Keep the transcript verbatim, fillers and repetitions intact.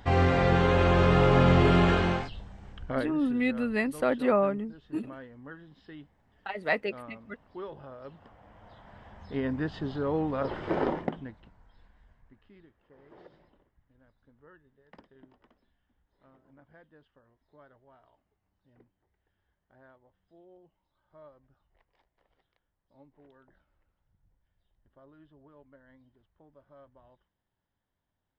Right, uns mil e duzentos só de óleo. Mas vai ter que ser por... quill hub. And this is the old uh, Nikita case, and I've converted it to, uh, and I've had this for quite a while. And I have a full hub on board. If I lose a wheel bearing, just pull the hub off,